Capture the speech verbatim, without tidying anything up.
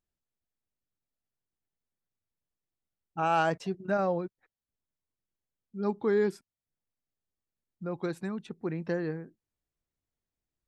Ah, tipo, não, não conheço. Não conheço nenhum Tipurim, tá?